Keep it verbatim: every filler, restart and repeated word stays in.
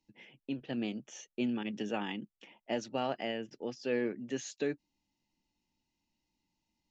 implement in my design, as well as also dystopian